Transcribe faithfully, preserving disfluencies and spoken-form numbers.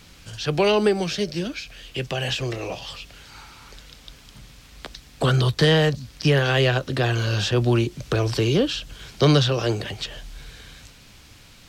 Se pone en los mismos sitios y parece un reloj. Cuando usted tiene ganas de hacer pelotillas, ¿dónde se la engancha?